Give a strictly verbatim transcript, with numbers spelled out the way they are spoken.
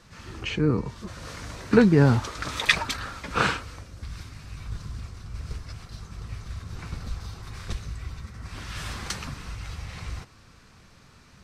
Chill. Look ya.